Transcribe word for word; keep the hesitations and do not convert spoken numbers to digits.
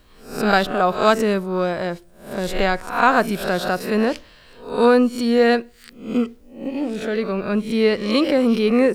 zum Beispiel auch Orte, wo äh, verstärkt Fahrraddiebstahl stattfindet. Und die, äh, Entschuldigung, und die Linke hingegen